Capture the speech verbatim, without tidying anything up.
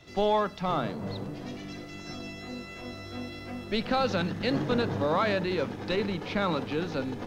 four times. Because an infinite variety of daily challenges and